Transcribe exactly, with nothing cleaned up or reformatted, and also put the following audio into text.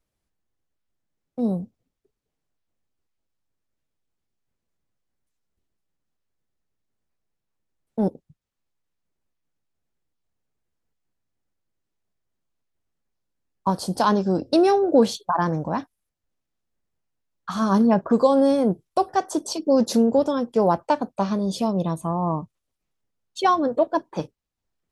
응. 응. 아, 진짜? 아니, 그 임용고시 말하는 거야? 아, 아니야. 그거는 똑같이 치고 중고등학교 왔다 갔다 하는 시험이라서 시험은 똑같아.